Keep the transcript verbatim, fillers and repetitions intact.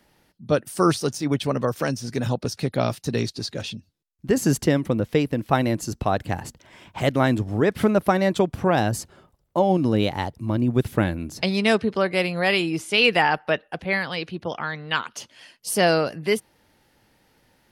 But first, let's see which one of our friends is going to help us kick off today's discussion. This is Tim from the Faith and Finances podcast. Headlines ripped from the financial press only at Money with Friends. And you know, people are getting ready. You say that, but apparently people are not. So this